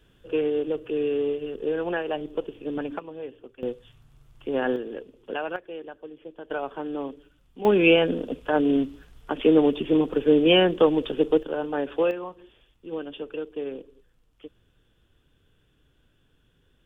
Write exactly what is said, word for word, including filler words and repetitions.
Que lo que una de las hipótesis que manejamos es eso, que, que al, la verdad que la policía está trabajando muy bien, están haciendo muchísimos procedimientos, muchos secuestros de armas de fuego, y bueno, yo creo que